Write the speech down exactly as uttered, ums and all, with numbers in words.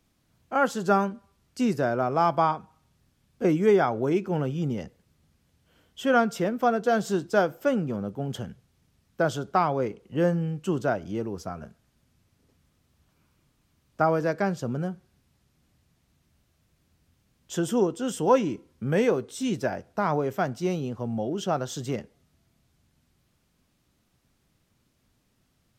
二十章记载了拉巴被约雅围攻了一年。虽然前方的战士在奋勇的攻城，但是大卫仍住在耶路撒冷。大卫在干什么呢？此处之所以没有记载大卫犯奸淫和谋杀的事件，